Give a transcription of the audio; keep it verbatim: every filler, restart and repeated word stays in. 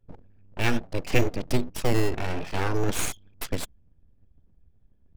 Er bekendte Dichtung ein Hermes